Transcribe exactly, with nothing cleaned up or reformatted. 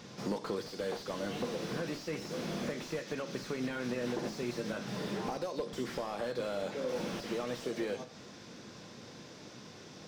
Luckily today it's gone in. How do you see things shaping up between now and the end of the season then? I don't look too far ahead, uh, to be honest with you.